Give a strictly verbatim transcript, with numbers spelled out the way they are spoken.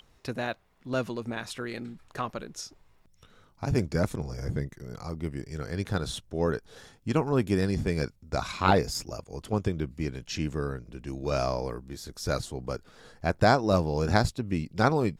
to that level of mastery and competence? I think definitely. I think I'll give you, you know, any kind of sport, you don't really get anything at the highest level. It's one thing to be an achiever and to do well or be successful, but at that level, it has to be not only